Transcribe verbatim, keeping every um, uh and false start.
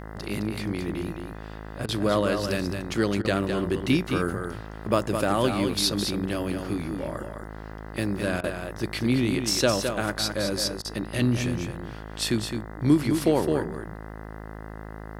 in community, as well as then drilling down a little bit deeper about the value of somebody knowing who you are, and that the community itself acts as an engine to move you forward.